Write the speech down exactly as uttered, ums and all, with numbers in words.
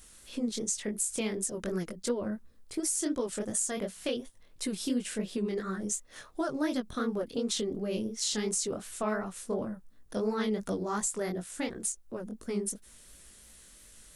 Hinges turned stands open like a door, too simple for the sight of faith, too huge for human eyes. What light upon what ancient ways shines to a far-off floor, the line of the lost land of France, or the plains of